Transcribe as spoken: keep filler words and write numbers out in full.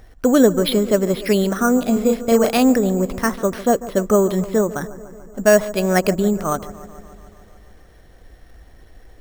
The willow bushes over the stream hung as if they were angling with tasseled floats of gold and silver, bursting like a bean pod.